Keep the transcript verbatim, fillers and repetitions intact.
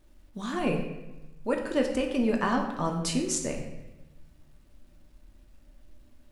Why? What could have taken you out on Tuesday?